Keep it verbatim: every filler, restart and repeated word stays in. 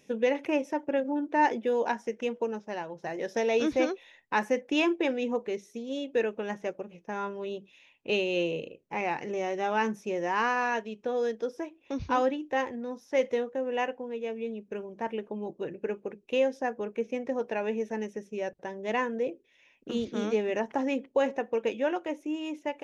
Supieras que esa pregunta yo hace tiempo no se la hago. O sea, yo se la hice Ujú, hace tiempo y me dijo que sí, pero que la hacía porque estaba muy, eh, a- le daba ansiedad y todo. Entonces, ujú, ahorita no sé, tengo que hablar con ella bien y preguntarle como, pero, pero ¿por qué? O sea, ¿por qué sientes otra vez esa necesidad tan grande? Y, y ujú. de verdad estás dispuesta, porque yo lo que sí sé